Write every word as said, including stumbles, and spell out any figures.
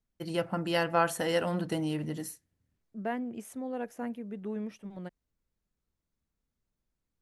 yapan bir yer varsa eğer onu da deneyebiliriz. Ben isim olarak sanki bir duymuştum bunu.